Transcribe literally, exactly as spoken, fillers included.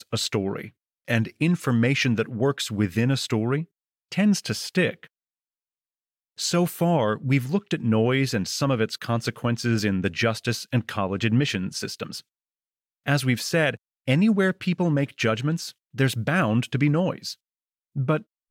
a story, and information that works within a story tends to stick. So far, we've looked at noise and some of its consequences in the justice and college admission systems. As we've said, anywhere people make judgments, there's bound to be noise. But